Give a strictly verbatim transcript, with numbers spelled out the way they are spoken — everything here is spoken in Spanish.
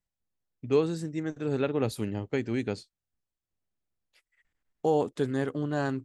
doce centímetros de largo las uñas, ok, te ubicas. O tener una